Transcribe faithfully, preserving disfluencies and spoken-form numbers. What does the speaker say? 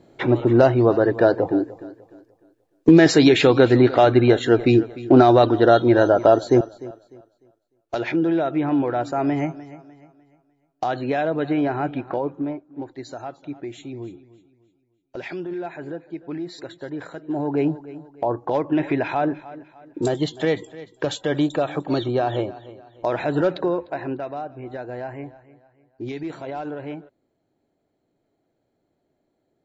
रहमतुल्लाहि व बरकातहू। मैं सैयद शौकत अली कादरी अशरफी उनावा गुजरात मेरा दातार से। अल्हम्दुलिल्लाह अभी हम मोडासा में हैं। आज ग्यारह बजे यहाँ की कोर्ट में मुफ्ती साहब की पेशी हुई। अल्हम्दुलिल्लाह हजरत की पुलिस कस्टडी खत्म हो गई और कोर्ट ने फिलहाल मैजिस्ट्रेट कस्टडी का हुक्म दिया है और हजरत को अहमदाबाद भेजा गया है। ये भी ख्याल रहे